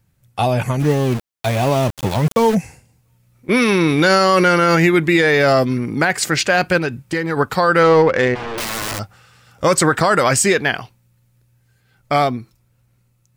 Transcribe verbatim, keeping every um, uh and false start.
Alejandro Ayala Polanco? Mm, no, no, no. He would be a um, Max Verstappen, a Daniel Ricciardo, a uh, oh, it's a Ricciardo. I see it now. Um,